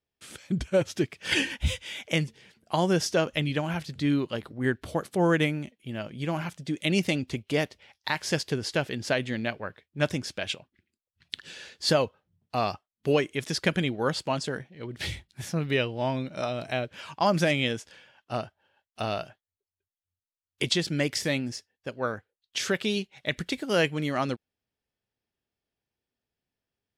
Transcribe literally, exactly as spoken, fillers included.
Fantastic. And all this stuff, and you don't have to do like weird port forwarding. You know, you don't have to do anything to get access to the stuff inside your network. Nothing special. So, uh, boy, if this company were a sponsor, it would be, this would be a long uh, ad. All I'm saying is, uh, uh, it just makes things that were tricky, and particularly like when you're on the